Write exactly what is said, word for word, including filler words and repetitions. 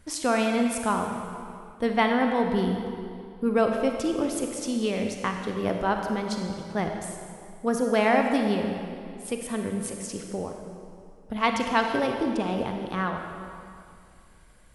Historian and scholar, the Venerable Bede, who wrote fifty or sixty years after the above-mentioned eclipse, was aware of the year six hundred sixty-four, but had to calculate the day and the hour.